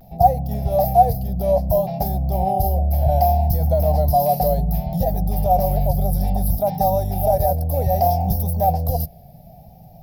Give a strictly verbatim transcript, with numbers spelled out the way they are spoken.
Айкидо, айкидо, от и до. Я здоровый, молодой. Я веду здоровый образ жизни, с утра делаю зарядку. Я ешь не ту смятку.